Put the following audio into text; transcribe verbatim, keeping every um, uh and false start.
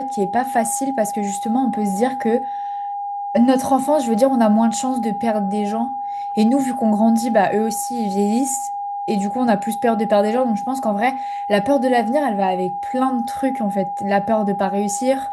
qui est pas facile parce que justement, on peut se dire que notre enfance, je veux dire, on a moins de chances de perdre des gens. Et nous, vu qu'on grandit, bah eux aussi, ils vieillissent. Et du coup, on a plus peur de perdre des gens. Donc je pense qu'en vrai, la peur de l'avenir, elle va avec plein de trucs en fait. La peur de pas réussir.